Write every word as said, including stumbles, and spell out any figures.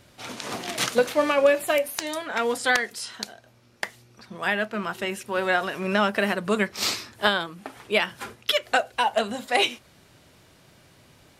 Look for my website soon. I will start uh, right up in my face, boy, without letting me know. I could have had a booger. Um, yeah, get up out of the face.